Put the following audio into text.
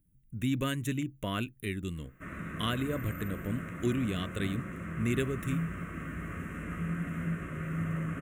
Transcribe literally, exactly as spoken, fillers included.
ദീപാഞ്ജലി പാൽ എഴുതുന്നു, ആലിയ ഭട്ടിനൊപ്പം ഒരു യാത്രയും നിരവധി